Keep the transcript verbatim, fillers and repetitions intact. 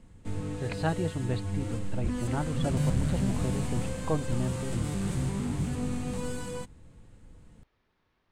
El sari es un vestido tradicional usado por muchas mujeres del subcontinente indio.